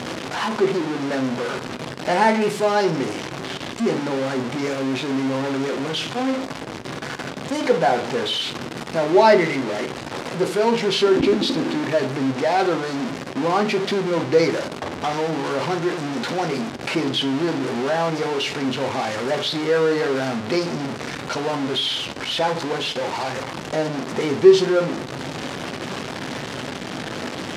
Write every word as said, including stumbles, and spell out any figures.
How could he remember? And how did he find me? He had no idea I was in the Army at West Point. Think about this. Now, why did he write? The Fels Research Institute had been gathering longitudinal data on over one hundred twenty kids who lived around Yellow Springs, Ohio. That's the area around Dayton, Columbus, southwest Ohio. And they visited them